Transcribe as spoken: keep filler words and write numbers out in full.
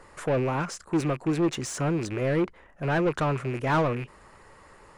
Before last, Kuzma Kuzmich's son was married, and I looked on from the gallery.